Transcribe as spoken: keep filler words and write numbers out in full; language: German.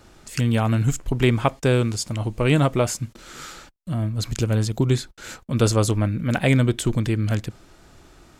vielen Jahren ein Hüftproblem hatte und das dann auch operieren habe lassen, äh, was mittlerweile sehr gut ist. Und das war so mein, mein eigener Bezug und eben halt